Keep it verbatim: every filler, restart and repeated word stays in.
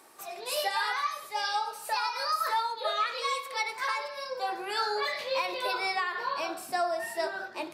So, so, so, so Mommy's gonna cut the roof and put it on, and so, so, and